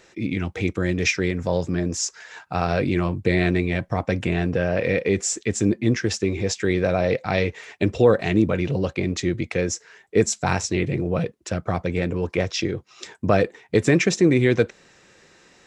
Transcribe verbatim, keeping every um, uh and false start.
you know, paper industry involvements, uh, you know, banning it, propaganda. It, it's it's an interesting history that I, I implore anybody to look into, because it's fascinating what uh, propaganda will get you. But it's interesting to hear that